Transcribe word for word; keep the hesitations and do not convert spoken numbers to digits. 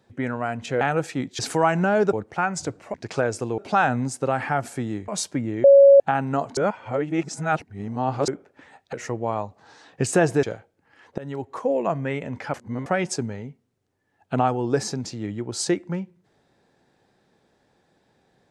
being a rancher and a future. For I know the Lord plans to prosper, declares the Lord, plans that I have for you, prosper you, and not to hope extra while. It says this, then you will call on me and come and pray to me, and I will listen to you. You will seek me